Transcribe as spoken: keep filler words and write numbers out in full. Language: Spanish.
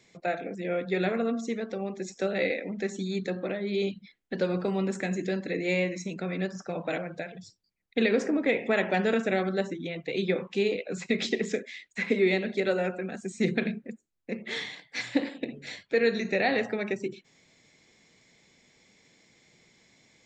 Contarlos. Yo, yo la verdad sí me tomo un tecito de, un tecillito por ahí, me tomo como un descansito entre diez y cinco minutos como para aguantarlos. Y luego es como que, ¿para cuándo reservamos la siguiente? Y yo, ¿qué? O sea, que eso, o sea, yo ya no quiero darte más sesiones. Pero es literal, es como que sí.